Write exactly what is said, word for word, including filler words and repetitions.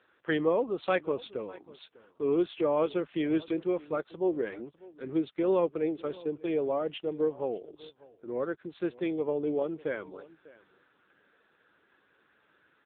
Primo, the cyclostomes, whose jaws are fused into a flexible ring and whose gill openings are simply a large number of holes, an order consisting of only one family.